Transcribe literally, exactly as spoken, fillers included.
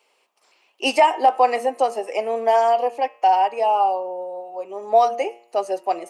Y ya la pones entonces en una refractaria o en un molde, entonces pones